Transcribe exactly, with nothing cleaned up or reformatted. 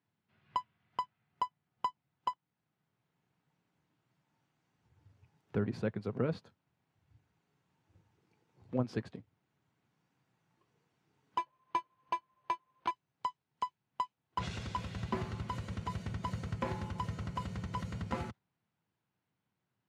thirty seconds of rest. one sixty.